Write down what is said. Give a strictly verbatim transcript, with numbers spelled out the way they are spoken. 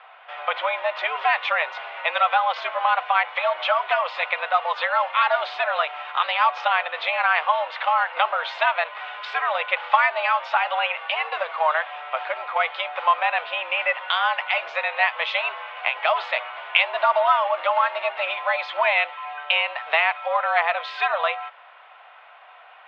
Between the two veterans, in the Novella Supermodified field, Joe Gosick in the double zero, Otto Sitterly on the outside of the G N I Homes car number seven. Sitterly could find the outside lane into the corner, but couldn't quite keep the momentum he needed on exit in that machine. And Gosick in the double O would go on to get the heat race win in that order ahead of Sitterly.